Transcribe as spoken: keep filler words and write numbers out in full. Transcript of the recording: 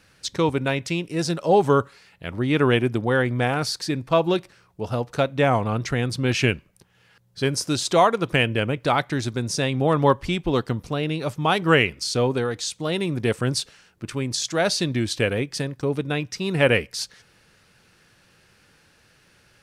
COVID nineteen isn't over and reiterated that wearing masks in public will help cut down on transmission. Since the start of the pandemic, doctors have been saying more and more people are complaining of migraines, so they're explaining the difference between stress-induced headaches and COVID nineteen headaches.